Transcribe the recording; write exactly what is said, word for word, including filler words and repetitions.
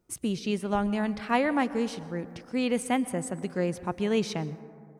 species along their entire migration route to create a census of the gray's population.